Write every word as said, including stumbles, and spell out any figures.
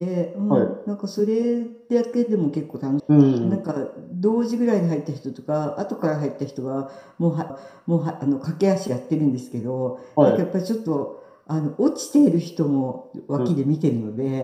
で、うはい。ん、なんかそれだけでも結構楽しうん。い。なんか同時ぐらいに入った人とか、後から入った人は、もうは、もうは、あの、駆け足やってるんですけど、はい。なんかやっぱりちょっと、あの、落ちている人もうん。脇で見てるので、